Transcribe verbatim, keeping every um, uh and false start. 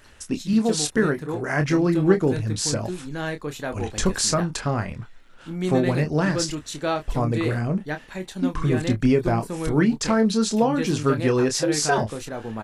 The evil spirit gradually wriggled himself, but it took some time, for when it landed upon the ground, he proved to be about three times as large as Virgilius himself,